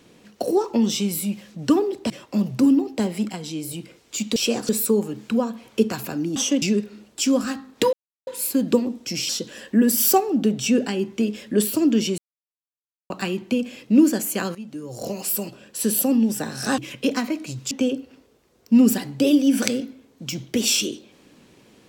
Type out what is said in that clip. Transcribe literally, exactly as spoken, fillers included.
Crois en Jésus. Donne ta... En donnant ta vie à Jésus, tu te cherches, te sauves toi et ta famille. Cherche Dieu, tu auras tout ce dont tu cherches. Le sang de Dieu a été, le sang de Jésus a été, nous a servi de rançon. Ce sang nous a rachetés et avec Dieu nous a délivrés du péché.